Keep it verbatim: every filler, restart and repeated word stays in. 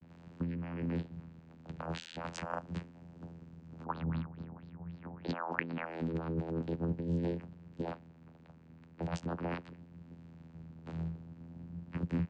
That's not right.